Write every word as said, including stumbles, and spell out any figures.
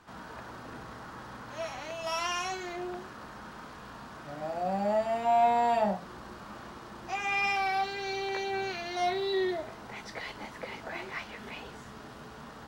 That's good, that's good. Greg, got your face.